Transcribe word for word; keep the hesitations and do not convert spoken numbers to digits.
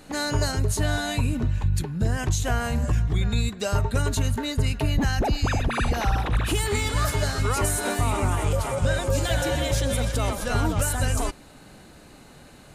Not long time, too much time. We need the conscious music in our area. Rastafari, United Nations of God.